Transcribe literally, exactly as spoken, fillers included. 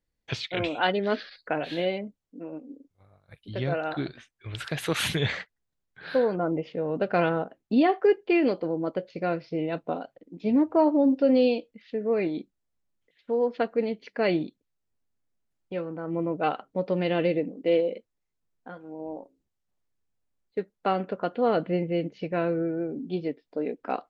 確かに。うん、ありますからね。うん。あーだ医薬、から、難しそうですね。そうなんですよ。だから、意訳っていうのともまた違うし、やっぱ字幕は本当にすごい創作に近いようなものが求められるので、あの、出版とかとは全然違う技術というか、